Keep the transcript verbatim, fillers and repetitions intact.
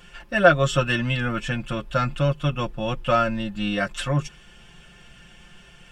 Nell'agosto del millenovecentottantotto, dopo otto anni di atroci